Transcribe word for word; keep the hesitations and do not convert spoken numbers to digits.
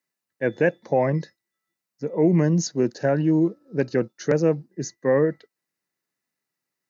At that point, the omens will tell you that your treasure is buried